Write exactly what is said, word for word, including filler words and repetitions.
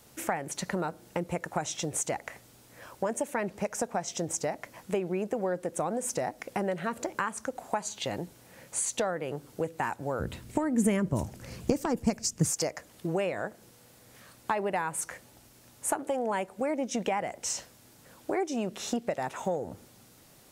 friends to come up and pick a question stick. Once a friend picks a question stick, they read the word that's on the stick and then have to ask a question starting with that word. For example, if I picked the stick where, I would ask something like, where did you get it? Where do you keep it at home?